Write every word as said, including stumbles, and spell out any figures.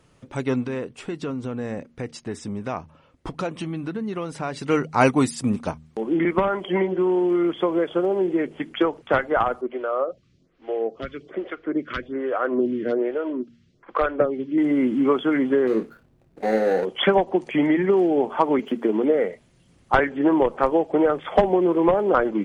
파견돼 최전선에 배치됐습니다. 북한 주민들은 이런 사실을 알고 있습니까? 일반 주민들 속에서는 이제 직접 자기 아들이나 뭐 가족 친척들이 가지 않는 이상에는 북한 당국이 이것을 이제 어, 최고급 비밀로 하고 있기 때문에 알지는 못하고 그냥 소문으로만 알고 있습니다.